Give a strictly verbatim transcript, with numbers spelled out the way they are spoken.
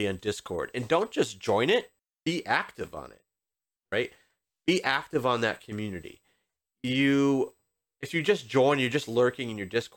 on Discord. And don't just join it, be active on it, right? Be active on that community. You, if you just join, you're just lurking in your Discord,